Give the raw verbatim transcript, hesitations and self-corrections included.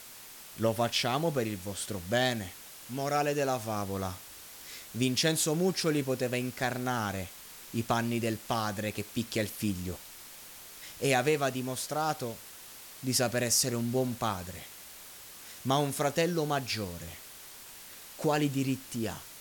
Lo facciamo per il vostro bene. Morale della favola. Vincenzo Muccioli poteva incarnare i panni del padre che picchia il figlio e aveva dimostrato di saper essere un buon padre. Ma un fratello maggiore, quali diritti ha